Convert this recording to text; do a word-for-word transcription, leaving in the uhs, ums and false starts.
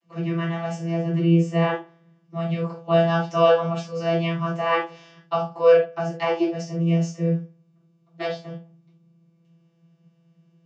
hogy ő már nem lesz az életed része, mondjuk holnaptól, ha most húzol egy ilyen határ, akkor az elképesztően ijesztő. Persze.